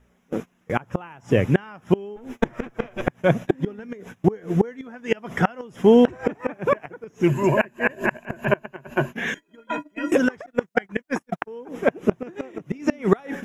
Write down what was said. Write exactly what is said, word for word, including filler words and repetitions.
A classic. Nah, fool. Yo, let me. Where, where do you have the avocados, fool? At the supermarket. Yo, your selection looks magnificent, fool. These ain't right.